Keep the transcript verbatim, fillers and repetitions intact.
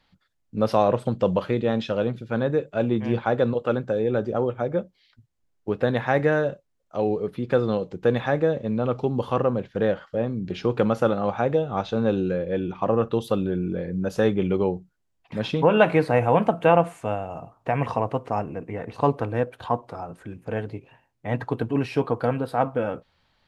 ناس اعرفهم طباخين يعني شغالين في فنادق، قال لي دي مم. حاجه، النقطه اللي انت قايلها دي اول حاجه. وتاني حاجه، او في كذا نقطه، تاني حاجه ان انا اكون مخرم الفراخ فاهم بشوكه مثلا او حاجه عشان ال- الحراره توصل للنسايج اللي جوه. ماشي. بقول لك ايه صحيح، هو انت بتعرف آه، تعمل خلطات على يعني الخلطه اللي هي بتتحط على- في الفراخ دي؟ يعني انت كنت بتقول الشوكه والكلام ده ساعات